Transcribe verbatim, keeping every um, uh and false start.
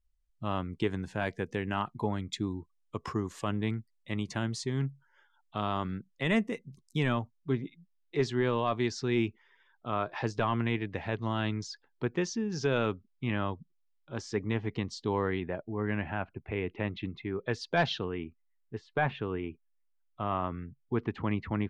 um, given the fact that they're not going to approve funding anytime soon. Um, and, it, you know, Israel obviously uh, has dominated the headlines, but this is a, you know, a significant story that we're going to have to pay attention to, especially, especially um, with the twenty twenty